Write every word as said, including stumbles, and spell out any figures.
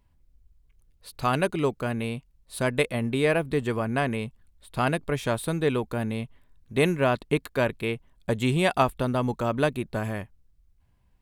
ਸਥਾਨਕ ਲੋਕਾਂ ਨੇ, ਸਾਡੇ ਐੱਨ ਡੀ ਆਰ ਐੱਫ ਦੇ ਜਵਾਨਾਂ ਨੇ, ਸਥਾਨਕ ਪ੍ਰਸ਼ਾਸਨ ਦੇ ਲੋਕਾਂ ਨੇ ਦਿਨ ਰਾਤ ਇੱਕ ਕਰਕੇ ਅਜਿਹੀਆਂ ਆਫ਼ਤਾਂ ਦਾ ਮੁਕਾਬਲਾ ਕੀਤਾ ਹੈ।